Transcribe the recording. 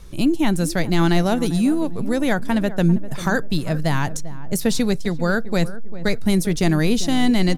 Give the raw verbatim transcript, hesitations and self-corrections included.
in Kansas right now. And I love that you really are kind of at the heartbeat of that, especially with your work with Great Plains Regeneration. And it,